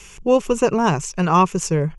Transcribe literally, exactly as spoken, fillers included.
Wolf was at last an officer.